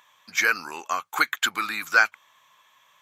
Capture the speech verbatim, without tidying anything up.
general are quick to believe that